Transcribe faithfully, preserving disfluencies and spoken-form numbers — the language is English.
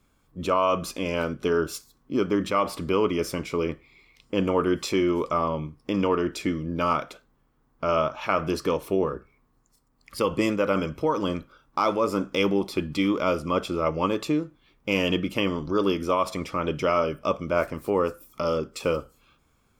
jobs and their, you know, their job stability essentially in order to, um, in order to not, uh, have this go forward. So being that I'm in Portland, I wasn't able to do as much as I wanted to. And it became really exhausting trying to drive up and back and forth, uh, to,